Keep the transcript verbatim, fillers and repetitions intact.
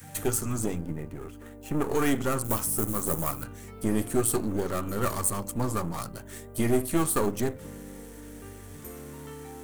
başkasını zengin ediyoruz. Şimdi orayı biraz bastırma zamanı. Gerekiyorsa uyaranları azaltma zamanı. Gerekiyorsa o cep